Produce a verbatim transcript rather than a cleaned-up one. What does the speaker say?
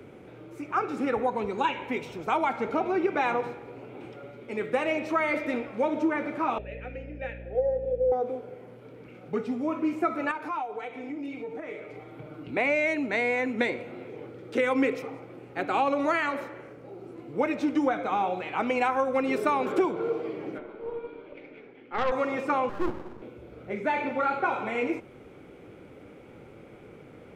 See, I'm just here to work on your light fixtures. I watched a couple of your battles, and if that ain't trash, then what would you have to call it? I mean, you're not horrible, horrible, but you would be something I call whack and you need repairs. Man, man, man. Kel Mitchell, after all them rounds, what did you do after all that? I mean, I heard one of your songs too. I heard one of your songs too. Exactly what I thought, man.